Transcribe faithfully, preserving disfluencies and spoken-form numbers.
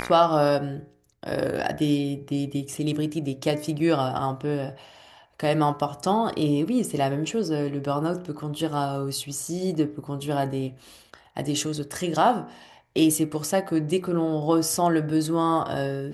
histoire euh, euh, à des, des, des célébrités, des cas de figure euh, un peu euh, quand même importants. Et oui, c'est la même chose. Le burn-out peut conduire à- au suicide, peut conduire à des, à des choses très graves. Et c'est pour ça que dès que l'on ressent le besoin euh,